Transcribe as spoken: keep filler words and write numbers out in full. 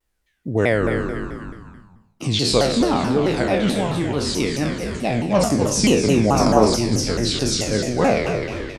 where he's just like, no, really, I just want people to see it. And, yeah, he wants people to see it. He wants to know it. It's just where.